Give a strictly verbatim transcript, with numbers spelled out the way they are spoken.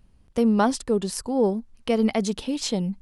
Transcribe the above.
They must go to school, get an education,